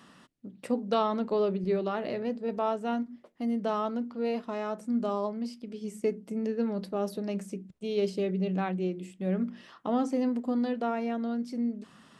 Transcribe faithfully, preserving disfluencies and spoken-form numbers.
Çok dağınık olabiliyorlar. Evet ve bazen hani dağınık ve hayatın dağılmış gibi hissettiğinde de motivasyon eksikliği yaşayabilirler diye düşünüyorum. Ama senin bu konuları daha iyi anlaman için